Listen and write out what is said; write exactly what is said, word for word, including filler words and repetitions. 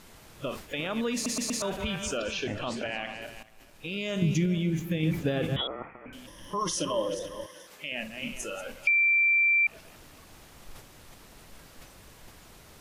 the family style pizza should come back? And do you think that personal pan pizza